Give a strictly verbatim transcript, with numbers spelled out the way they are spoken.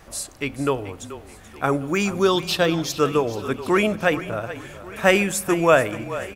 ignored. And we will change the law. The Green Paper paves the way